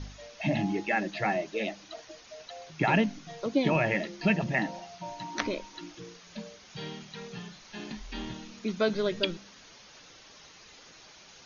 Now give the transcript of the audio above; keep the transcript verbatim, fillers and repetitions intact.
And you gotta try again. Got it? Okay. Go ahead. Click a pen. Okay. These bugs are like those.